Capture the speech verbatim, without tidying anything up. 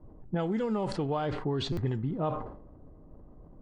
Now, we don't know if the y-force is going to be up